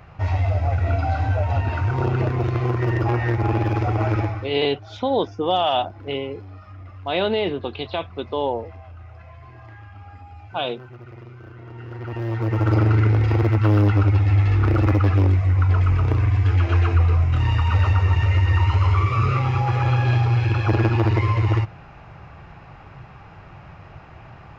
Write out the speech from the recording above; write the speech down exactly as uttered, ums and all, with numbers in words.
えー、ソースは、えー、マヨネーズとケチャップと、はい。